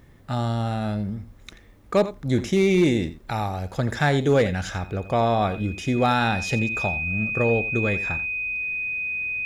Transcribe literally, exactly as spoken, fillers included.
ก็อยู่ที่คนไข้ด้วยนะครับแล้วก็อยู่ที่ว่าชนิดของโรคด้วยครับ